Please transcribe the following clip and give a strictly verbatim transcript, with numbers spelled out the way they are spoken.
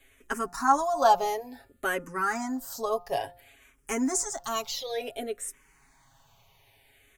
of Apollo eleven by Brian Floca. And this is actually an ex-